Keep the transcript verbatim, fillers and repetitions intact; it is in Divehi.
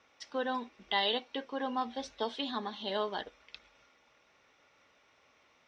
ސްކުލުން ޑައިރެކްޓް ކުރުމަށްވެސް ތޮފި ހަމަ ހެޔޮވަރު